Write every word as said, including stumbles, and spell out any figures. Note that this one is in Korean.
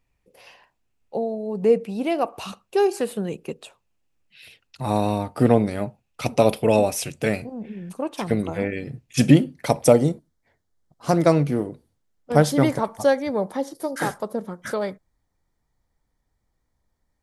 어, 내 미래가 바뀌어 있을 수는 있겠죠. 아, 그렇네요. 갔다가 돌아왔을 때 음, 음, 그렇지 지금 않을까요? 내 집이 갑자기 한강뷰 어, 집이 팔십 평대 갑자기 뭐 팔십 평대 아파트로 바뀌어